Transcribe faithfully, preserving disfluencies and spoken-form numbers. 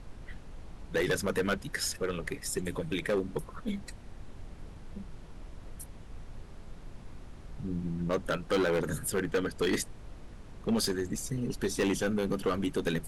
De ahí las matemáticas fueron lo que se me complicaba un poco. No tanto, la verdad. Ahorita me estoy, ¿cómo se les dice? Especializando en otro ámbito de la